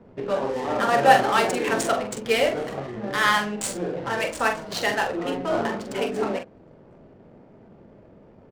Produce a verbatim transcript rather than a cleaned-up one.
And I've learned that I do have something to give, and I'm excited to share that with people and to take something